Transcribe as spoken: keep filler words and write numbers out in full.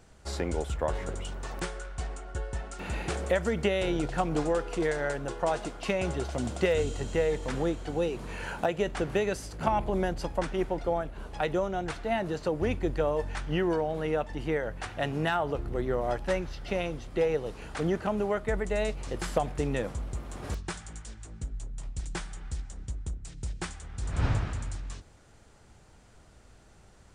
single structures. Every day you come to work here and the project changes from day to day, from week to week. I get the biggest compliments from people going, I don't understand, just a week ago you were only up to here and now look where you are. Things change daily. When you come to work every day, it's something new.